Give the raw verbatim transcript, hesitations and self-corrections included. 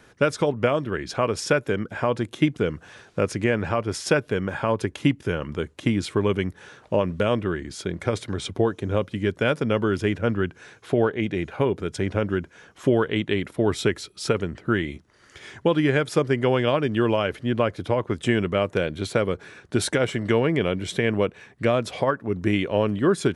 That's called boundaries, how to set them, how to keep them. That's, again, how to set them, how to keep them. The keys for living on boundaries. And customer support can help you get that. The number is eight hundred, four eight eight, HOPE. That's eight hundred, four eight eight, four six seven three. Well, do you have something going on in your life and you'd like to talk with June about that and just have a discussion going and understand what God's heart would be on your situation?